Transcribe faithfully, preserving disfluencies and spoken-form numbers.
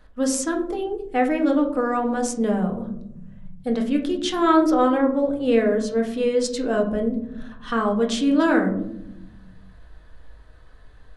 was something every little girl must know, and if Yuki-chan's honorable ears refused to open, how would she learn?